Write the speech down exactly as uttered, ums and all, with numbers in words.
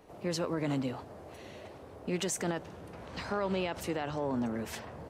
Here's what we're gonna do. You're just gonna hurl me up through that hole in the roof.